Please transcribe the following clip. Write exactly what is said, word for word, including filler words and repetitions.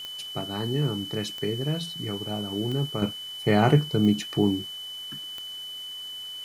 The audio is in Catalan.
Espadanya amb tres pedres llaurada una per fer arc de mig punt.